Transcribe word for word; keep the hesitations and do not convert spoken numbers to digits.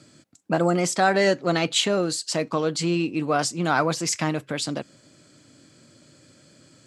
But when I started, when I chose psychology, it was, you know, I was this kind of person that